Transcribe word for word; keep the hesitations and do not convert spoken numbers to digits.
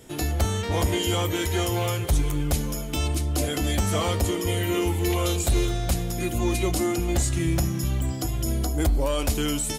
Mommy, I beg you one thing. Let me talk to me love one thing before you burn my skin. Me want to